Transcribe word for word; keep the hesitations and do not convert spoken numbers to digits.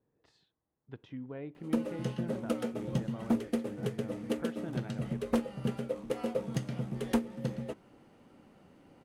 the two-way communication and not just me demoing it to an unknown person, and I don't get